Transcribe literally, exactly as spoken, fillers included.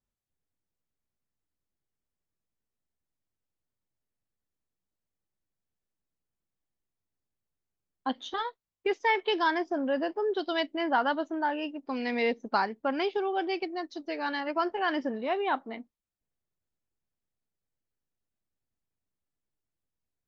अच्छा, किस टाइप के गाने सुन रहे थे तुम जो तुम्हें इतने ज्यादा पसंद आ गए कि तुमने मेरे से तारीफ करना ही शुरू कर दिया? कितने अच्छे अच्छे गाने आ रहे, कौन से गाने सुन लिए अभी आपने?